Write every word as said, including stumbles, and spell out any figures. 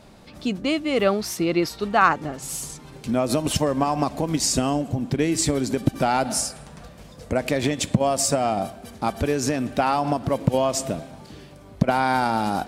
que deverão ser estudadas. Nós vamos formar uma comissão com três senhores deputados para que a gente possa apresentar uma proposta para